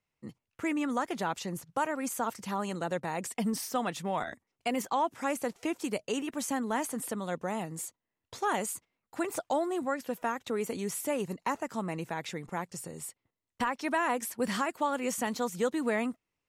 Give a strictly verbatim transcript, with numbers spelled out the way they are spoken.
premium luggage options, buttery soft Italian leather bags, and so much more. And is all priced at fifty to eighty percent less than similar brands. Plus, Quince only works with factories that use safe and ethical manufacturing practices. Pack your bags with high-quality essentials you'll be wearing